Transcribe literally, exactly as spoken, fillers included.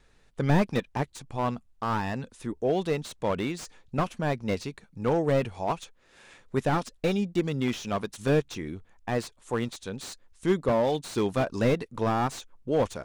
The magnet acts upon iron through all dense bodies, not magnetic nor red hot, without any diminution of its virtue, as, for instance, through gold, silver, lead, glass, water.